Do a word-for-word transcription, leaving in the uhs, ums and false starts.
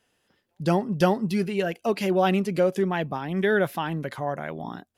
Don't, don't do the like, okay, well, I need to go through my binder to find the card I want.